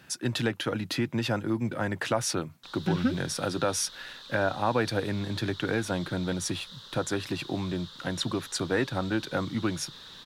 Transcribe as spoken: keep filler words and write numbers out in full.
Intellektualität nicht an irgendeine Klasse gebunden mhm. ist. Also dass äh, ArbeiterInnen intellektuell sein können, wenn es sich tatsächlich um den, einen Zugriff zur Welt handelt. Ähm, übrigens